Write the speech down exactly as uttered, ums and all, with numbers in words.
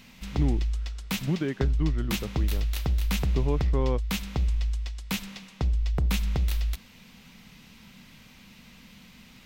ну, буде якась дуже люта хуйня. Того, що...